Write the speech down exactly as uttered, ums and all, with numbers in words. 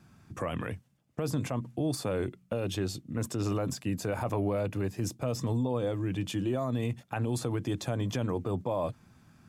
primary. President Trump also urges Mister Zelensky to have a word with his personal lawyer, Rudy Giuliani, and also with the Attorney General, Bill Barr.